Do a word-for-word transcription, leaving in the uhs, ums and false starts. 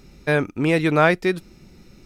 Med United